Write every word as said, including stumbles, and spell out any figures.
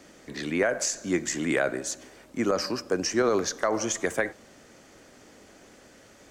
exiliats i exiliades, i la suspensió de les causes que afecten